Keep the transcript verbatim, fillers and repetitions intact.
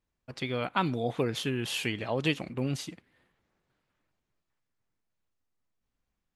这个按摩或者是水疗这种东西。